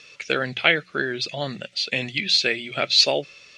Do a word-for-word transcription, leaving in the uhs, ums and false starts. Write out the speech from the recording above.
Their entire career is on this, and you say you have solved